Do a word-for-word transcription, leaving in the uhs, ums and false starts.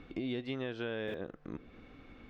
Jedine, že